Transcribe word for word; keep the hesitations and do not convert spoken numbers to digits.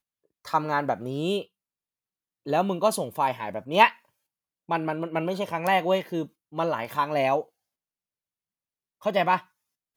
ทำงานแบบนี้แล้วมึงก็ส่งไฟล์หายแบบเนี้ยมันมันมันไม่ใช่ครั้งแรกเว้ยคือมันหลายครั้งแล้วเข้าใจปะ